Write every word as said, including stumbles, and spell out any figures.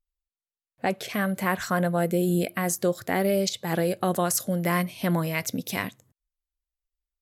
و کمتر خانواده‌ای از دخترش برای آواز خوندن حمایت می‌کرد.